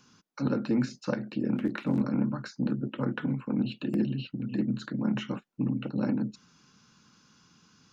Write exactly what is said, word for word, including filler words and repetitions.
Allerdings zeigt die Entwicklung eine wachsende Bedeutung von nichtehelichen Lebensgemeinschaften und Alleinerziehenden.